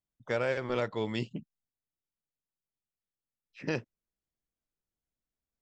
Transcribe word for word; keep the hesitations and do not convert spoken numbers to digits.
Cara de me la comí.